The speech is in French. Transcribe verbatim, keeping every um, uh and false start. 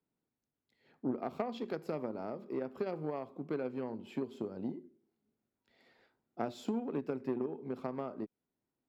Ou l'achar shekatsav alav, et après avoir coupé la viande sur ce hali, asur letaltelo mechama